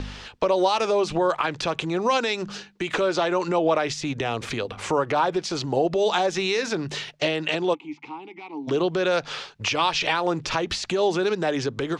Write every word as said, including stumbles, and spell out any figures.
But a lot of those were, I'm tucking and running because I don't know what I see downfield. For a guy that's as mobile as he is, and and and look, he's kind of got a little bit of Josh Allen type skills in him in that he's a bigger